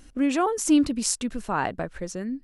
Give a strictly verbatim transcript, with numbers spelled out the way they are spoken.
Roujon seemed to be stupefied by prison.